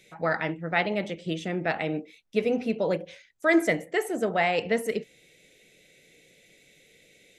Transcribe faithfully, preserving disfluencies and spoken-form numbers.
where I'm providing education, but I'm giving people, like, for instance, this is a way, this, if